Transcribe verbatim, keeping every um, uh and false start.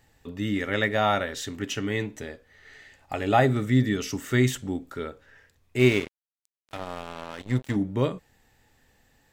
di relegare semplicemente alle live video su Facebook e a YouTube